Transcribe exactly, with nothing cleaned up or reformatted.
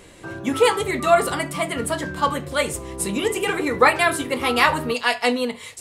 You can't leave your daughters unattended in such a public place, so you need to get over here right now so you can hang out with me. I, I mean,